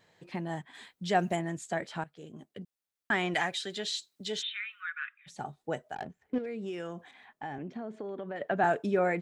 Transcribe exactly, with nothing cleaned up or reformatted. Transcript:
kind of jump in and start talking, do you mind actually just just sharing more about yourself with us? Who are you? Um, tell us a little bit about your